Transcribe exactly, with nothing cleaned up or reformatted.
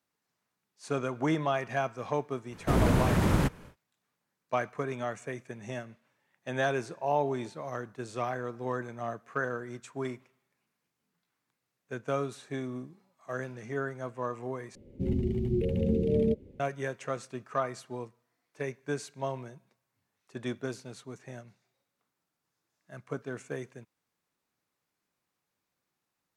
so that we might have the hope of eternal life by putting our faith in him. And that is always our desire, Lord, in our prayer each week, that those who are in the hearing of our voice, not yet trusted Christ, will take this moment to do business with him and put their faith in him.